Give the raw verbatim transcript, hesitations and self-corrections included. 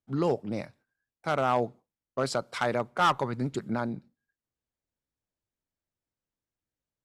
โลกเนี่ยถ้าเราบริษัทไทยเราก้าวเข้าไปถึงจุดนั้น